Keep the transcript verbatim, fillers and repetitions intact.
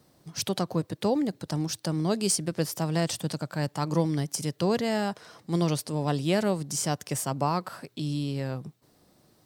Что такое питомник? Потому что многие себе представляют, что это какая-то огромная территория, множество вольеров, десятки собак и